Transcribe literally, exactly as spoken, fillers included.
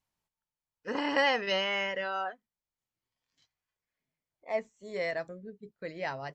È vero. Eh sì, era proprio piccolina, ma